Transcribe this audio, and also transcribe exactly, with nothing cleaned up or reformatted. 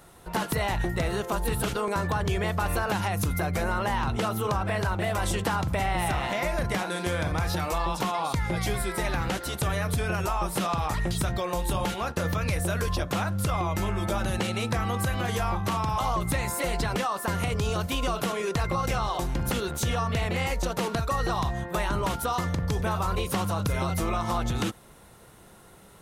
他在但是发展速度硬怪，女美把杀了海素质跟上来，要做老板上班勿许搭班。上海个嗲囡囡卖相老好，就算再冷个天照样穿了老少。十角龙种个头发颜色乱七八糟，马路高头人人讲侬真个要傲。哦，再三强调，上海人要低调中有得高调，做事体要慢慢叫懂得高潮，勿像老早股票房地炒炒都要做了好就是。